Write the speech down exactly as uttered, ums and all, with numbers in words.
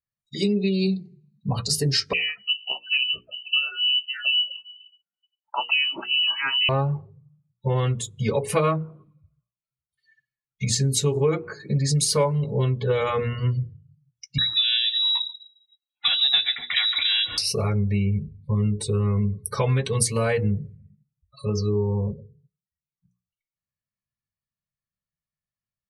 Irgendwie macht es den Spaß. Und die Opfer, die sind zurück in diesem Song und ähm, die sagen die und ähm, komm mit uns leiden. Also